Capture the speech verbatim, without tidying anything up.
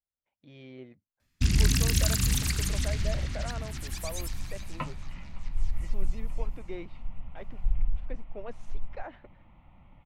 E gostou, o cara assim, começou a trocar ideia, o cara, ah não, pô, falou sete línguas, inclusive português. Aí tu fica assim, como assim, cara?